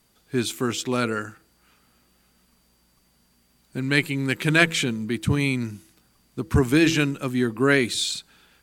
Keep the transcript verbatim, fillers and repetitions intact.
his first letter and making the connection between the provision of your grace